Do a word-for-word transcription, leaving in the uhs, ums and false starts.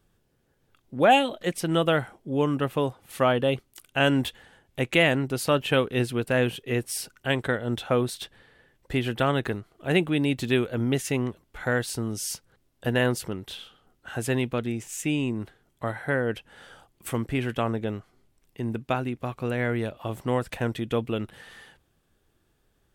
Well, it's another wonderful Friday, and again, the Sod Show is without its anchor and host, Peter Donegan. I think we need to do a missing persons announcement. Has anybody seen or heard from Peter Donegan in the Ballybockle area of North County Dublin?